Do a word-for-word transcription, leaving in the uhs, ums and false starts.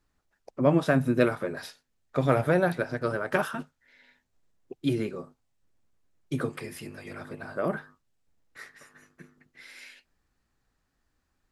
Vamos a encender las velas. Cojo las velas, las saco de la caja y digo, ¿y con qué enciendo yo las velas ahora?